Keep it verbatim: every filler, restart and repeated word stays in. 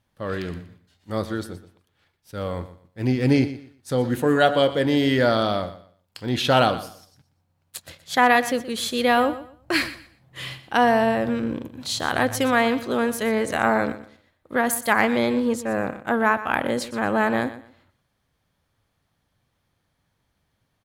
Power you. No, seriously. So any any so before we wrap up, any uh, any shout outs? Shout out to Bushido. um, shout out to my influencers. Um, Russ Diamond, he's a, a rap artist from Atlanta.